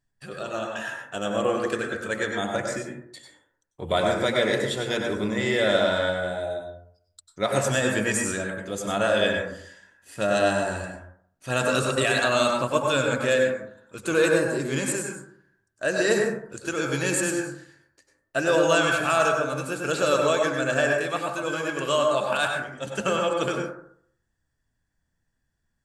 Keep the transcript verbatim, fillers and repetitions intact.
انا انا مره قبل كده كنت راكب مع تاكسي، وبعدين فجاه لقيته شغل اغنيه واحده اسمها ايفينيسيس، يعني كنت بسمع لها اغاني. ف فانا تأز- يعني انا اتفضت من المكان، قلت له ايه ده ايفينيسيس؟ قال لي ايه؟ قلت له ايفينيسيس. قال لي والله مش عارف، انا اديت الفلاشه للراجل منهالي ايه، ما حط الاغنيه دي بالغلط او حاجه. قلت له برضه